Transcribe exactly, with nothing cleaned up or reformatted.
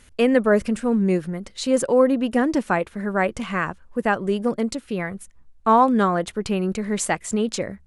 In the birth control movement, she has already begun to fight for her right to have, without legal interference, all knowledge pertaining to her sex nature.